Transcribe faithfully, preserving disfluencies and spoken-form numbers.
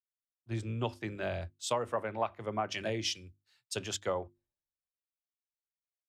There's nothing there. Sorry for having lack of imagination to just go,